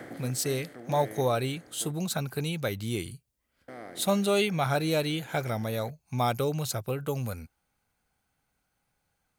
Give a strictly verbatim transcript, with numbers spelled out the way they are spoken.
मोनसे मावख'आरि सुबुं सानखोनि बायदियै, सनजय माहारियारि हाग्रामायाव माद' मोसाफोर दंमोन।